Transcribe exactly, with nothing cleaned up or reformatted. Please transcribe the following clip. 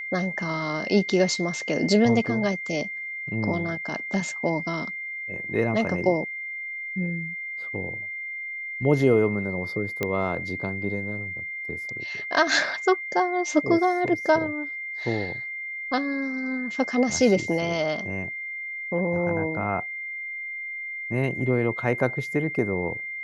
なんかいい気がしますけど、自分で考本当。えて、こうなうん。んか出す方が、えで、なんなんかね、かこう、うん。そう。文字を読むのが遅い人は時間切れになるんだって、それで。あ、そっか、そそうこがあるか。そうそう。そああ、そう悲う。らしいですしいですよ。ね。ね。なかなうん。か、ね、いろいろ改革してるけど、